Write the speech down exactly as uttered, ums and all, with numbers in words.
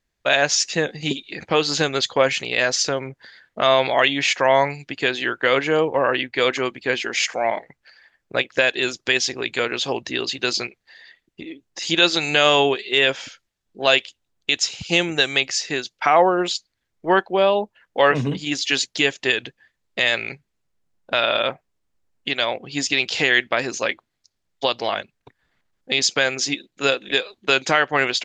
asks him, he poses him this question. He asks him, um, "Are you strong because you're Gojo, or are you Gojo because you're strong?" Like that is basically Gojo's whole deal. Is he doesn't he, he doesn't know if like it's him that makes his powers work well, or if Hmm. he's just gifted and uh you know he's getting carried by his like bloodline. And he spends he, the, the the entire point of his